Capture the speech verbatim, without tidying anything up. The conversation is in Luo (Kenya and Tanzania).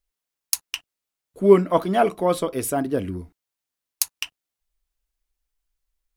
Kuon ok nyal koso e sand jaluo.